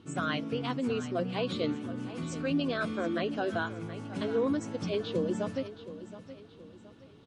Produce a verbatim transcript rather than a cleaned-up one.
Side, the Avenue's location, screaming out for a makeover. Enormous potential is offered.